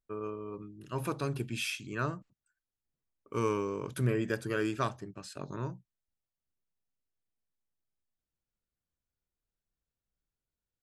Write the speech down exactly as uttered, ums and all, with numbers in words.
Ehm, ho fatto anche piscina. Eh, tu mi avevi detto che l'avevi fatto in passato, no?